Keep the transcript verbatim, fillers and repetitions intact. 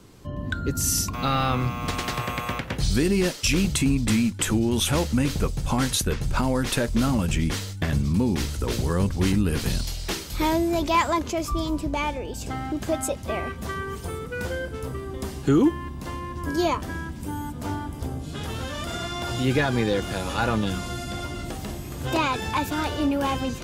It's, um... Vidya G T D tools help make the parts that power technology and move the world we live in. How do they get electricity into batteries? Who puts it there? Who? Yeah. You got me there, pal. I don't know. Dad, I thought you knew everything.